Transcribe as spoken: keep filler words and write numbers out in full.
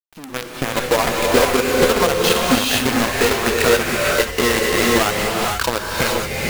camouflage.